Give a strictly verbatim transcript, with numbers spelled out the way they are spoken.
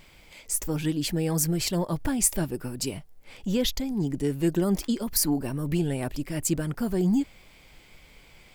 Stworzyliśmy ją z myślą o Państwa wygodzie. Jeszcze nigdy wygląd i obsługa mobilnej aplikacji bankowej nie